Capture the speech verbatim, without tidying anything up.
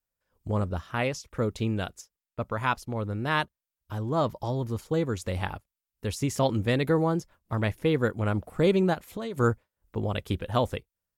one of the highest protein nuts. But perhaps more than that, I love all of the flavors they have. Their sea salt and vinegar ones are my favorite when I'm craving that flavor but want to keep it healthy.